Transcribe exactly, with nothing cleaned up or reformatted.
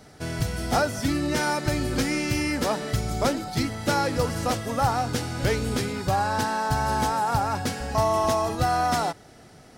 Asinha bem viva, bandita e o sapulá, bem viva.